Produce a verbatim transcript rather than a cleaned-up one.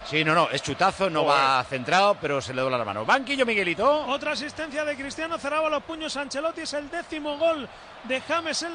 Sí, no, no, es chutazo, no Joder. va centrado, pero se le dobla la mano. Banquillo, Miguelito. Otra asistencia de Cristiano, cerraba los puños Ancelotti, es el décimo gol de James en